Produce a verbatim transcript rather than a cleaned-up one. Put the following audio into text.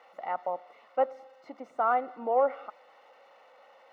Apple, but to design more